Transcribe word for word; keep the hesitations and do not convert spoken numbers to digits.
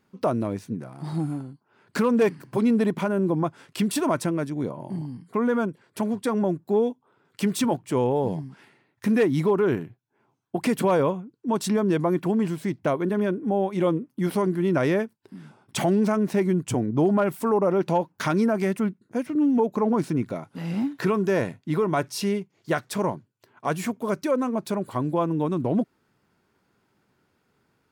또 안 나와 있습니다. 그런데 본인들이 파는 것만 김치도 마찬가지고요. 음. 그러려면 청국장 먹고 김치 먹죠. 음. 근데 이거를 오케이 좋아요. 뭐 질염 예방에 도움이 줄 수 있다. 왜냐하면 뭐 이런 유수환균이 나의 음. 정상 세균총 노말 플로라를 더 강인하게 해줄 해주는 뭐 그런 거 있으니까. 네? 그런데 이걸 마치 약처럼 아주 효과가 뛰어난 것처럼 광고하는 거는 너무